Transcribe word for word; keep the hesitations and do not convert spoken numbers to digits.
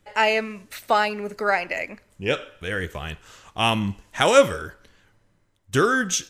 I am fine with grinding. Yep, very fine. Um, however, Dirge